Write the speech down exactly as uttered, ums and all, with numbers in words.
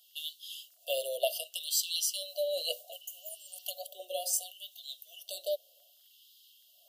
pero la gente lo sigue haciendo y después, bueno, uno está acostumbrado a hacerlo como culto y todo.